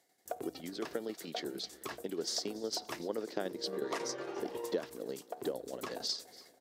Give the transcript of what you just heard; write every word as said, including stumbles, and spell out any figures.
with user-friendly features into a seamless, one-of-a-kind experience that you definitely don't want to miss.